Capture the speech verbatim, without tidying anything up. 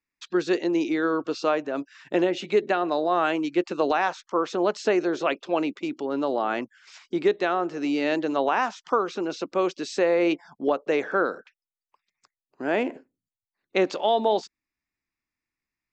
whispers it in the ear beside them. And as you get down the line, you get to the last person. Let's say there's like twenty people in the line. You get down to the end, and the last person is supposed to say what they heard, right? It's almost